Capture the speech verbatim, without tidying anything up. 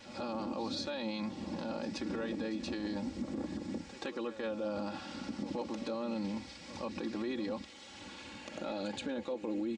Uh, I was saying uh, it's a great day to take a look at uh, what we've done and update the video. Uh, it's been a couple of weeks